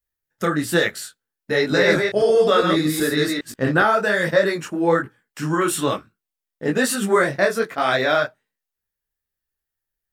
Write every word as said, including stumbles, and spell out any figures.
thirty-six. They lay hold on these cities, and now they're heading toward Jerusalem. And this is where Hezekiah